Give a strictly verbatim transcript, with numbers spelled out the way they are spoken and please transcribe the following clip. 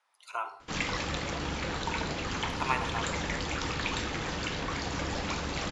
ครับทำไมล่ะครับ